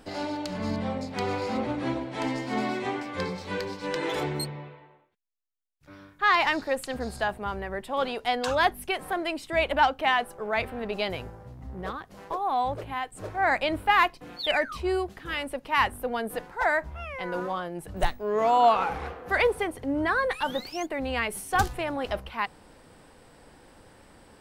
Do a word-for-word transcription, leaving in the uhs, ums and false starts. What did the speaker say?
Hi, I'm Kristen from Stuff Mom Never Told You, and let's get something straight about cats right from the beginning. Not all cats purr. In fact, there are two kinds of cats, the ones that purr and the ones that roar. For instance, none of the Panthorniae subfamily of cat